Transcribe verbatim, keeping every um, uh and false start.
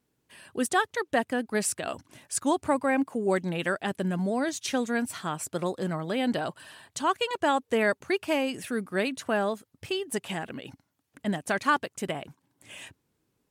was Doctor Becca Grisco, school program coordinator at the Nemours Children's Hospital in Orlando, talking about their pre-K through grade twelve Peds Academy. And that's our topic today.